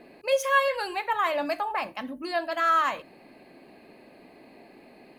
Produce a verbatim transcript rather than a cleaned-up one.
ไม่ใช่มึงไม่เป็นไรเราไม่ต้องแบ่งกันทุกเรื่องก็ได้